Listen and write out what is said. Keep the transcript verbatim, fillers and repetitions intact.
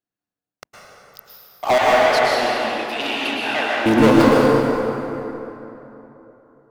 I'll ask if he can help me look.